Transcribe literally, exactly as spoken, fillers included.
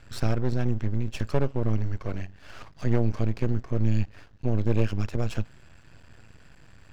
سر بزنید ببینید چه کار قرآنی میکنه، آیا اون کاری که میکنه مورد رغبت بچه